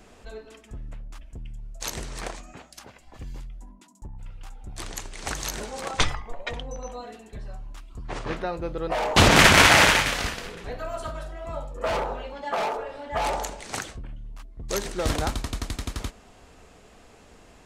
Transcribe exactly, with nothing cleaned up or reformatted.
Wait lang, dodron. Ito mo, sa first floor mo. Huli mo daw, huli mo daw. First floor na?